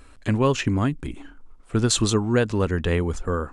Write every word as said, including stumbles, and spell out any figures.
And well she might be, for this was a red-letter day with her.